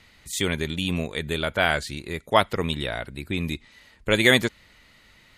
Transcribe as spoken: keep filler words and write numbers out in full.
dell'I M U e della Tasi, eh, quattro miliardi, quindi praticamente